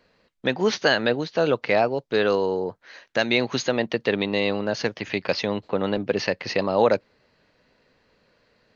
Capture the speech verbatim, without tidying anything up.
Me gusta, me gusta lo que hago, pero también justamente terminé una certificación con una empresa que se llama Oracle.